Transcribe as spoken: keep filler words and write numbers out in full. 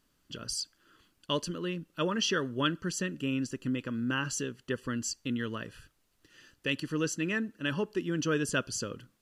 us. Ultimately, I want to share one percent gains that can make a massive difference in your life. Thank you for listening in, and I hope that you enjoy this episode.